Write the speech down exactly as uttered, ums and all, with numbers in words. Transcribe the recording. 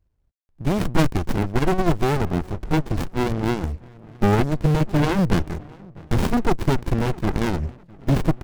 These buckets are readily available for purchase online, or you can make your own bucket. A simple tip to make your own is to